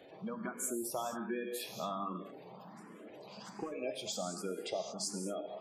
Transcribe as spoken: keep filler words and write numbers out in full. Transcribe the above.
no guts inside of it. Um, quite an exercise there to chop this thing up.